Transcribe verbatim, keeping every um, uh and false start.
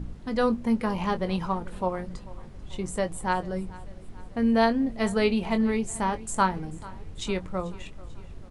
"I don't think I have any heart for it," she said sadly. And then, as Lady Henry sat silent, she approached.